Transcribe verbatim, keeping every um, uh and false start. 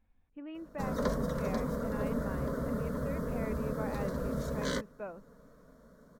He leans back in his chair, and I in mine, and the absurd parody of our attitudes strikes us both.